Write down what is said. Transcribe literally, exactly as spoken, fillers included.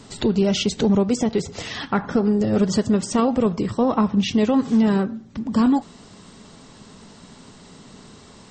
სტუდიაში სტუმრობისათვის. აქ როდესაც მე ვსაუბრობდი, ხო, აღნიშნე რომ გამო